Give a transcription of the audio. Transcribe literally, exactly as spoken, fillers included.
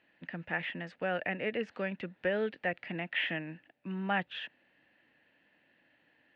compassion as well. And it is going to build that connection much